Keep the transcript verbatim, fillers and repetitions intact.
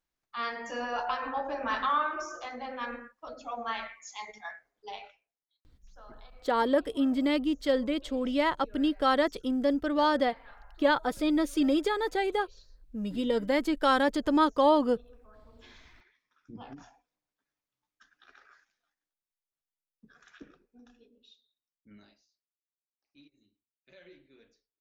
And uh, I'm open my arms and then I'm control my center leg. So चालक इंजनै गी चलदे छोड़ियै अपनी कारा च इंधन भरोआ दा ऐ। क्या असें नस्सी नेईं जाना चाहिदा? मिगी लगदा ऐ जे कारा च धमाका होग। Nice. Easy. Very good.